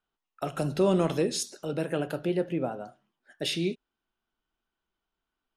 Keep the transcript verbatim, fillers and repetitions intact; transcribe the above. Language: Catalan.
El cantó nord-est alberga la capella privada, així